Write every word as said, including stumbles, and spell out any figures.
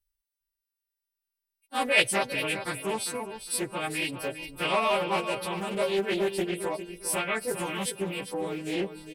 Vabbè, certo, nel percorso sicuramente, però guarda, tornando alle io ti dico, sarà che conosco i miei polli